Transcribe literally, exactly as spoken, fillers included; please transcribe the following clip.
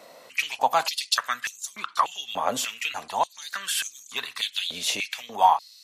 中國國家主席習近平九號晚上進行咗拜登上任以嚟嘅第二次通話。